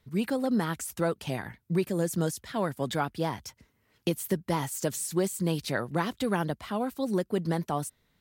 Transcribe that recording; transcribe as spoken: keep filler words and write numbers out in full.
Ricola Max Throat Care, Ricola's most powerful drop yet. It's the best of Swiss nature wrapped around a powerful liquid menthol